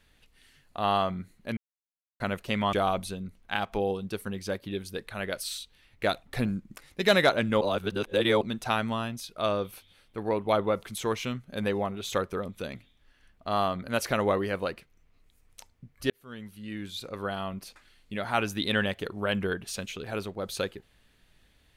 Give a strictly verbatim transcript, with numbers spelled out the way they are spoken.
Um, and kind of came on jobs in Apple and different executives that kind of got got con- they kind of got annoyed with the development timelines of the World Wide Web Consortium, and they wanted to start their own thing. Um, and that's kind of why we have like differing views around, you know, how does the internet get rendered essentially? How does a website get